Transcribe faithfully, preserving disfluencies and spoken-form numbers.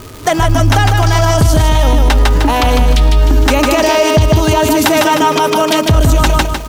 De no contar con el oseo. Ey, ¿quién quiere ir a estudiar si se gana más con extorsión?